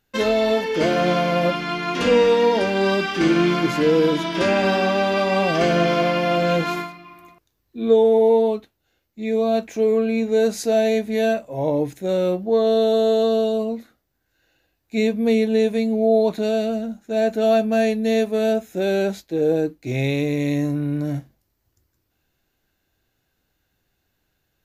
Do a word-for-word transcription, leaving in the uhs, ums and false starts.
of God, Lord Jesus Christ. Lord, you are truly the Saviour of the world. Give me living water, that I may never thirst again.